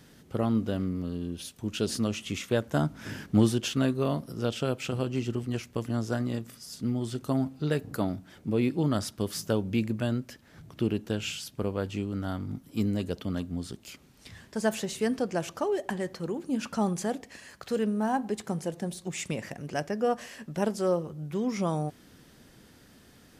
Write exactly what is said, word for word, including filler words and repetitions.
prądem współczesności świata muzycznego zaczęła przechodzić również w powiązanie z muzyką lekką, bo i u nas powstał big band, który też sprowadził nam inny gatunek muzyki. To zawsze święto dla szkoły, ale to również koncert, który ma być koncertem z uśmiechem. Dlatego bardzo dużą